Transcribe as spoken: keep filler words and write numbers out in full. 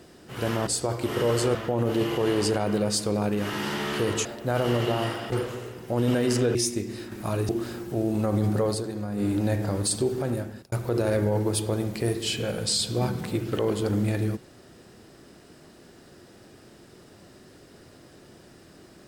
da na svaki prozor ponudi koju je izradila stolarija Keč. Naravno da oni na izgled isti, ali u mnogim prozorima i neka odstupanja. Tako da evo gospodin Keč svaki prozor mjerio.